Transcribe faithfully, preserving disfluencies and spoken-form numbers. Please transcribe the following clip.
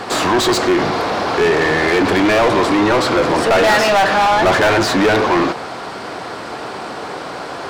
rusos que eh, en trineos, los niños en las montañas, subían y bajaban, bajaban, subían con